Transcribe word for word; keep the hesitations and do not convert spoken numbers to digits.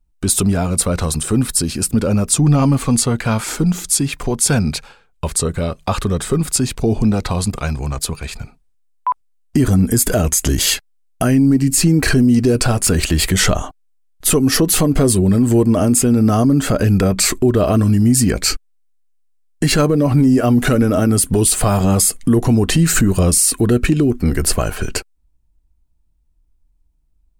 Bis zum Jahre zweitausendfünfzig ist mit einer Zunahme von ca. fünfzig Prozent auf ca. achthundertfünfzig pro hunderttausend Einwohner zu rechnen. Irren ist ärztlich. Ein Medizinkrimi, der tatsächlich geschah. Zum Schutz von Personen wurden einzelne Namen verändert oder anonymisiert. Ich habe noch nie am Können eines Busfahrers, Lokomotivführers oder Piloten gezweifelt.